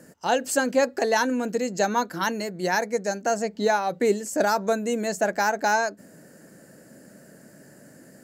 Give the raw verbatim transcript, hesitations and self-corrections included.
अल्पसंख्यक कल्याण मंत्री जमा खान ने बिहार की जनता से किया अपील, शराबबंदी में सरकार का